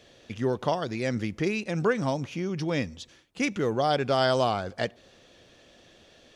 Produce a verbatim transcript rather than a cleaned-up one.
Make your car the M V P and bring home huge wins. Keep your ride or die alive at